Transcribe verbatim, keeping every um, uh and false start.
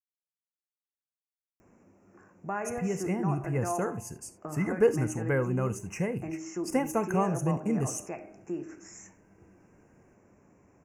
P S and U P S services, so your business will barely notice the change. Stamps dot com has been indis-